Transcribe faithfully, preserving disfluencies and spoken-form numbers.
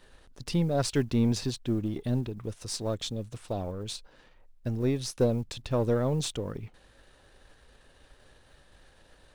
The tea master deems his duty ended with the selection of the flowers, and leaves them to tell their own story.